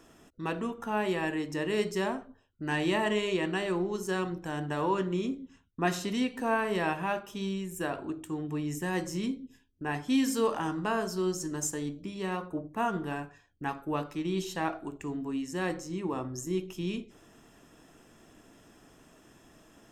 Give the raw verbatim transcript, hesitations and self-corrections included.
maduka ya rejareja na yale yanayouza mtandaoni, mashirika ya haki za utumbuizaji na hizo ambazo zinasaidia kupanga na kuwakilisha utumbuizaji wa muziki,